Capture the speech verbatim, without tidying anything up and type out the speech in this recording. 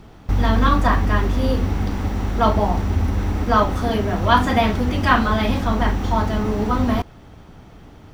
แล้วนอกจากการที่เราบอกเราเคยแบบว่าแสดงพฤติกรรมอะไรให้เขาแบบพอจะรู้บ้างไหม